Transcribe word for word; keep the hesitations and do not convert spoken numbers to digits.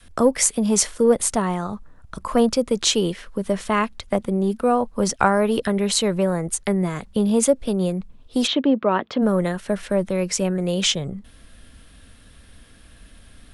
Oakes, in his fluent style, acquainted the chief with the fact that the Negro was already under surveillance and that, in his opinion, he should be brought to Mona for further examination.